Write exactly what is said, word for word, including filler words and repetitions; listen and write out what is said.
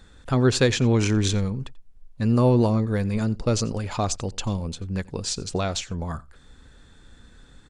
Conversation was resumed, and no longer in the unpleasantly hostile tones of Nicholas's last remark.